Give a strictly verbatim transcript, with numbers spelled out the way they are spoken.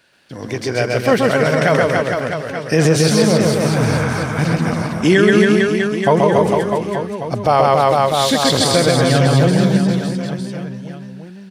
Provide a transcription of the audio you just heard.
We'll get to that. The first part of the cover, cover, cover, cover. Is this eerie photo about six or seven young women